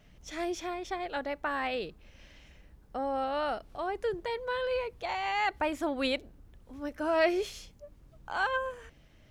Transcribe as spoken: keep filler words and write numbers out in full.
ใช่ใช่ใช่เราได้ไปเออโอ้ยตื่นเต้นมากเลยอะแกไปสวิตโอ้ my gosh อ่า